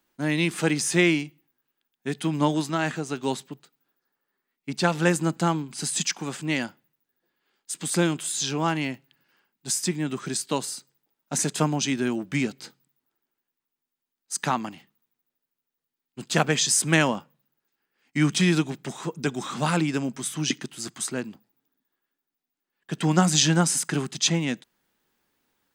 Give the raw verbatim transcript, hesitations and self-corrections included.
на едни фарисеи, ето много знаеха за Господ. И тя влезна там с всичко в нея. С последното си желание да стигне до Христос. А след това може и да я убият с камъни. Но тя беше смела и отиде да го, да го хвали и да му послужи като за последно. Като онази жена с кръвотечението.